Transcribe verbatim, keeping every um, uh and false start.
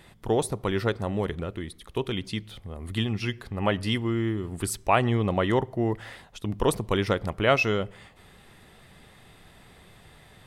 просто полежать на море, да, то есть кто-то летит в Геленджик, на Мальдивы, в Испанию, на Майорку, чтобы просто полежать на пляже.